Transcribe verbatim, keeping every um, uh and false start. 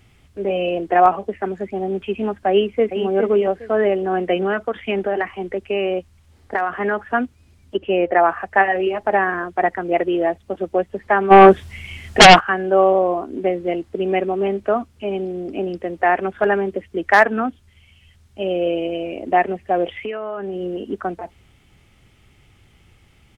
del trabajo que estamos haciendo en muchísimos países. Estoy muy orgulloso del noventa y nueve por ciento de la gente que trabaja en Oxfam y que trabaja cada día para, para cambiar vidas. Por supuesto, estamos trabajando desde el primer momento en, en intentar no solamente explicarnos, eh, dar nuestra versión y, y contar